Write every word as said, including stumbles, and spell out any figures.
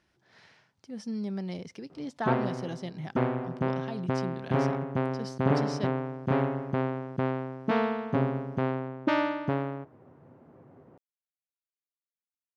De var sådan, jamen, skal vi ikke lige starte med at sætte os ind her? Og har I lige ti minutter altså? Så, så sæt.